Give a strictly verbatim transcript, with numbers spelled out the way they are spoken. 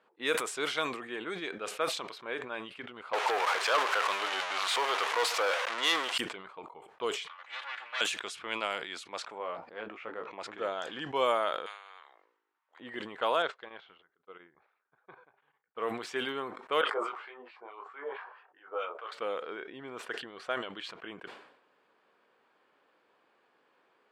И это совершенно другие люди. Достаточно посмотреть на Никиту Михалкова хотя бы, как он выглядит без усов. Это просто не Никита Михалков. Точно. Мальчика вспоминаю из Москва. Я иду в шагах к Москве. Да, либо Игорь Николаев, конечно же, который... которого мы все любим только за пшеничные усы и за то, что именно с такими усами обычно принято